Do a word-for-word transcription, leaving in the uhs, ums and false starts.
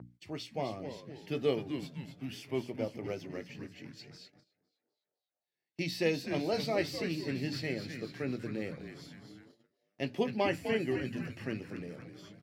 response to those who spoke about the resurrection of Jesus. He says, unless I see in his hands the print of the nails, and put my finger into the print of the nails,